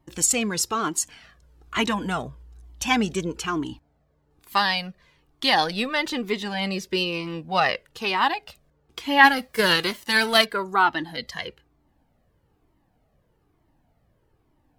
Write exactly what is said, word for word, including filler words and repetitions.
The same response. I don't know. Tammy didn't tell me. Fine. Gail, you mentioned vigilantes being, what, chaotic? Chaotic good, if they're like a Robin Hood type.